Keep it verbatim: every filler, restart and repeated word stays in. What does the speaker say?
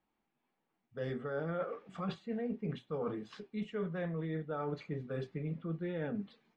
They were fascinating stories. Each of them lived out his destiny to the end.